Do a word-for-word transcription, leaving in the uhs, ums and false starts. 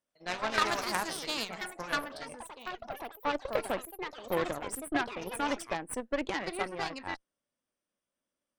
And I want to know what happens. How much is this game? It's like four dollars. It's nothing. It's not expensive, but again, it's on the iPad.